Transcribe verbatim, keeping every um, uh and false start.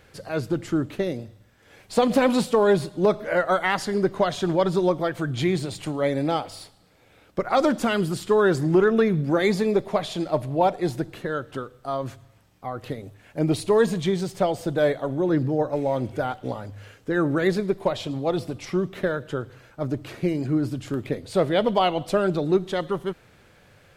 as the true king. Sometimes the stories look are asking the question, what does it look like for Jesus to reign in us? But other times the story is literally raising the question of what is the character of our king. And the stories that Jesus tells today are really more along that line. They're raising the question, what is the true character of the king who is the true king? So if you have a Bible, turn to Luke chapter fifteen.